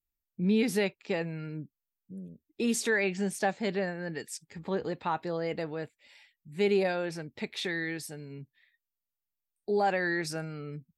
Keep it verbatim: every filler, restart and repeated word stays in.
music and Easter eggs and stuff hidden, and it's completely populated with videos and pictures and letters and